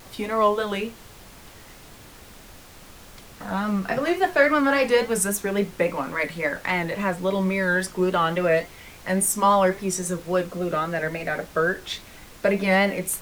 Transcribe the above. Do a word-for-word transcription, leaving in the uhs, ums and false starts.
Funeral Lily. Um, I believe the third one that I did was this really big one right here, and it has little mirrors glued onto it and smaller pieces of wood glued on that are made out of birch. But again, it's